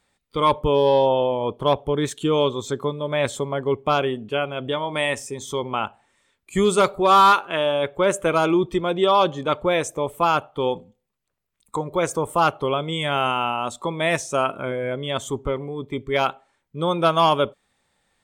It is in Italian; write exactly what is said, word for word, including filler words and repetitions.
troppo, troppo rischioso secondo me, insomma gol pari già ne abbiamo messi, insomma chiusa qua, eh, questa era l'ultima di oggi. Da questo ho fatto con questo ho fatto la mia scommessa, eh, la mia super multipla non da nove